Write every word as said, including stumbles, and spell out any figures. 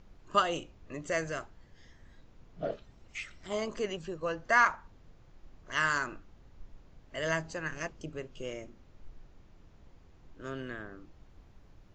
Poi, nel senso, hai anche difficoltà a relazionarti perché non,